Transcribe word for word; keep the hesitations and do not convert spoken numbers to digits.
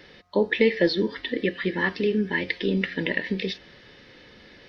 Oakley versuchte, ihr Privatleben weitgehend von der Öffentlichkeit